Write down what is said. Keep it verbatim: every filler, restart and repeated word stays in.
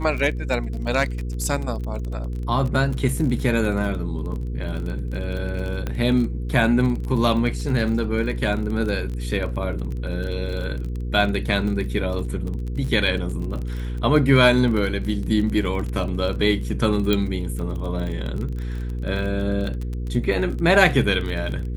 Ben reddeder miydim? Merak ettim. Sen ne yapardın abi? Abi ben kesin bir kere denerdim bunu. Yani ee, hem kendim kullanmak için hem de böyle kendime de şey yapardım. Ee, ben de kendim de kiralatırdım. Bir kere en azından. Ama güvenli böyle bildiğim bir ortamda. Belki tanıdığım bir insana falan yani. Ee, çünkü hani merak ederim yani.